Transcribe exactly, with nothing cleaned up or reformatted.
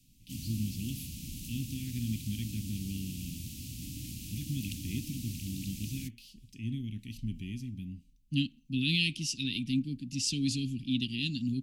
Ik voel mezelf uitdagen en ik merk dat ik daar wel... Uh, dat ik me daar beter door voel. Dat is eigenlijk het enige waar ik echt mee bezig ben. Ja, belangrijk is, allee, ik denk ook, het is sowieso voor iedereen en ook